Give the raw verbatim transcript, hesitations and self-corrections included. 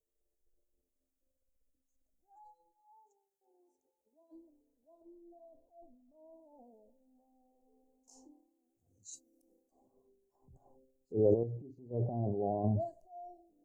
So yeah, those pieces are kind of long.